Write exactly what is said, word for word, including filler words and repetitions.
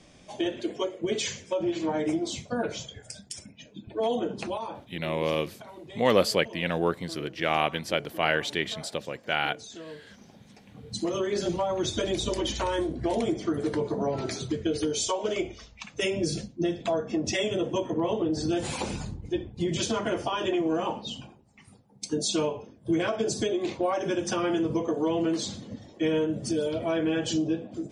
fit to put which of his writings first. Romans, why? You know, of more or less like the inner workings of the job inside the fire station, stuff like that. So it's one of the reasons why we're spending so much time going through the book of Romans, is because there's so many things that are contained in the book of Romans that, that you're just not going to find anywhere else. And so we have been spending quite a bit of time in the book of Romans, and uh, I imagine that